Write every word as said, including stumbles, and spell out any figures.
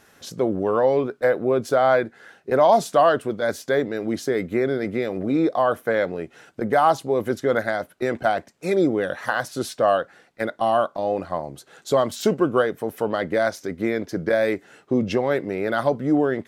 the world at Woodside. It all starts with that statement we say again and again: we are family. The gospel, if it's going to have impact anywhere, has to start in our own homes. So I'm super grateful for my guest again today who joined me, and I hope you were encouraged